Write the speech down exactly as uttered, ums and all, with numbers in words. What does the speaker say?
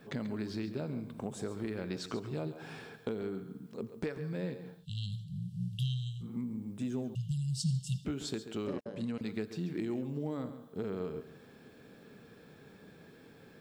qu'un moléséidane conservé à l'Escorial euh, permet, disons, un petit peu cette euh, opinion négative et au moins euh,